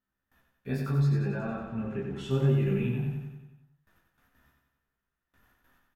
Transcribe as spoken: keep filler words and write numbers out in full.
Es considerada una precursora y heroína.